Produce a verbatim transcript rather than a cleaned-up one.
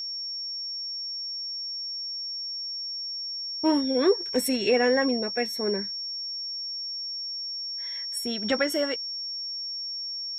Ujú, sí, eran la misma persona. Sí, yo pensé